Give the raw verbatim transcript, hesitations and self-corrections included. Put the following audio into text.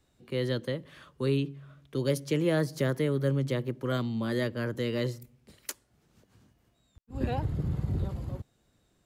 किया जाता है वही। तो गैस चलिए आज जाते हैं उधर में, जाके पूरा मजा करते हैं गैस।